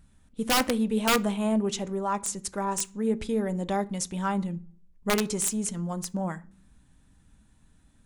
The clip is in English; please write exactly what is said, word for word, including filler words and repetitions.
He thought that he beheld the hand which had relaxed its grasp reappear in the darkness behind him, ready to seize him once more.